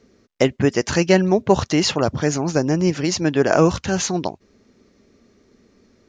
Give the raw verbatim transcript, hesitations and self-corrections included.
Elle peut être également portée sur la présence d'un anévrisme de l'aorte ascendant.